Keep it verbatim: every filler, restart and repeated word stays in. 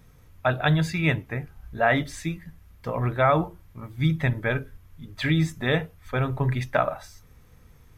Al año siguiente, Leipzig, Torgau, Wittenberg y Dresde fueron conquistadas.